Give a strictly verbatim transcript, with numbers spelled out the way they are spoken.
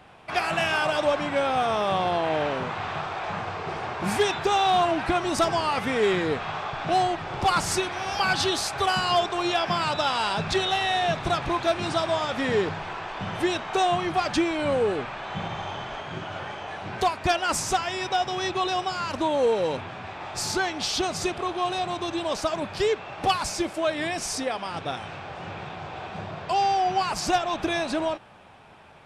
Galera do Amigão! Vitão, camisa nove. Um passe magistral do Yamada. De letra para o camisa nove. Vitão invadiu. Toca na saída do Igor Leonardo. Sem chance para o goleiro do Dinossauro. Que passe foi esse, Yamada? um a zero, treze no